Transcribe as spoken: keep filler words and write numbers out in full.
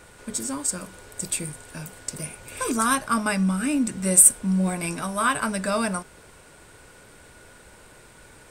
which is also the truth of today. A lot on my mind this morning, a lot on the go, and a